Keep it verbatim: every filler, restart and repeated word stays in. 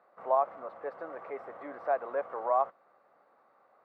blocked from those pistons in case they do decide to lift or rock.